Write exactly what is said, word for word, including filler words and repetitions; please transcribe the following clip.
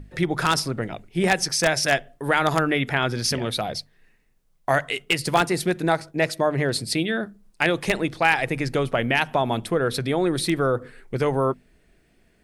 people constantly bring up. He had success at around one hundred eighty pounds at a similar yeah. size. Are, is Devontae Smith the next, next Marvin Harrison Senior? I know Kentley Platt, I think, his goes by Math Bomb on Twitter, said the only receiver with over